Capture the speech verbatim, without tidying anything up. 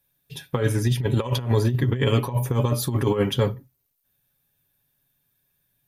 weil sie sich mit lauter Musik über ihre Kopfhörer zudröhnte.